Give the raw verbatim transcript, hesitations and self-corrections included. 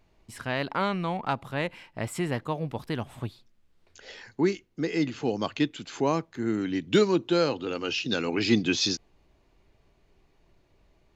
Israël un an après euh, ces accords ont porté leurs fruits. Oui, mais il faut remarquer toutefois que les deux moteurs de la machine à l'origine de ces